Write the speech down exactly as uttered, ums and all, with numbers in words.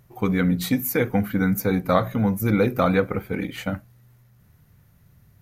Trucco di amicizia e confidenzialità che Mozilla Italia preferisce.